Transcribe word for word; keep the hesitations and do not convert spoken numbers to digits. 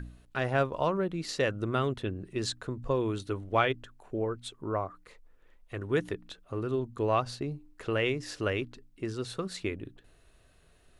I have already said the mountain is composed of white quartz rock, and with it a little glossy clay slate is associated.